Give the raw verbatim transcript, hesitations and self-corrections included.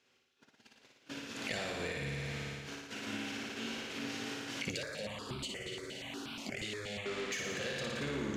Ah ouais. D'accord. Ok. Mais euh, tu regrettes un peu ou